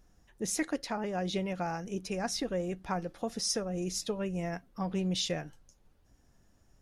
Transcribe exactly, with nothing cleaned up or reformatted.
Le secrétariat général était assuré par le professeur et historien Henri Michel.